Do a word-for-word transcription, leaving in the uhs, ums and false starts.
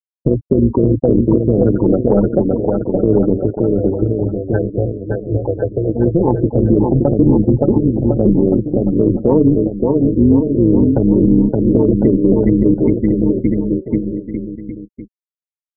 Esto encuentra el día de la cuarta, la cuarta, pero de que se debe de la cuarta, la cuarta de Dios, que también compartimos, también, también, todo, todo, y también, también, que